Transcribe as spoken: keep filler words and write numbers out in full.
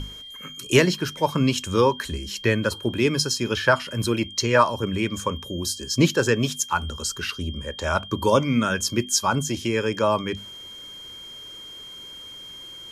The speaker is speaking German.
Ehrlich gesprochen nicht wirklich, denn das Problem ist, dass die Recherche ein Solitär auch im Leben von Proust ist. Nicht, dass er nichts anderes geschrieben hätte. Er hat begonnen als Mitzwanzigjähriger mit